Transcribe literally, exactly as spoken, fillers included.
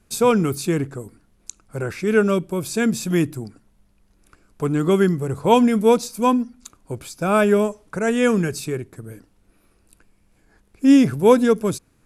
solnu crkvu, rašireno po vsem svetu. Pod njegovim vrhovnim vodstvom obstajajo krajevne cerkve, ki jih vodijo po